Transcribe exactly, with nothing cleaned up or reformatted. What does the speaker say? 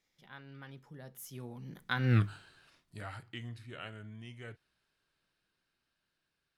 An Manipulation, an ja, irgendwie eine negative